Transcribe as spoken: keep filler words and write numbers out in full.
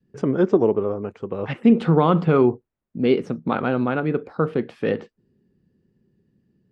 It's a, it's a little bit of a mix of both. I think Toronto may it's a, might, might not be the perfect fit,